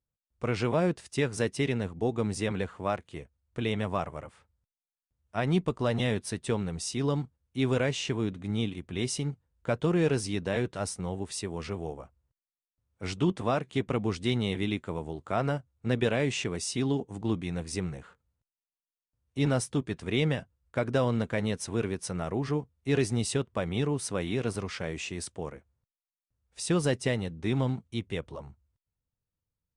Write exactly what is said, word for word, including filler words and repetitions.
Проживают в тех затерянных Богом землях варки, племя варваров. Они поклоняются темным силам и выращивают гниль и плесень, которые разъедают основу всего живого. Ждут варки пробуждения великого вулкана, набирающего силу в глубинах земных. И наступит время, когда он наконец вырвется наружу и разнесет по миру свои разрушающие споры. Все затянет дымом и пеплом.